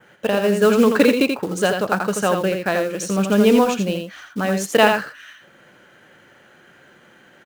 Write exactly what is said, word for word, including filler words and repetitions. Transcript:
práve zožnú kritiku za to, ako sa obliekajú, že sú možno nemožní, majú strach.